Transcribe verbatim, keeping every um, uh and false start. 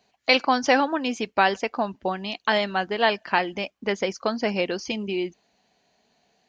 El Consejo Municipal se compone, además del alcalde, de seis consejeros sin dividir.